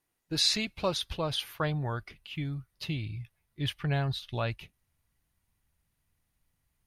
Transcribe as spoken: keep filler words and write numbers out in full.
The C plus plus framework Qt is pronounced like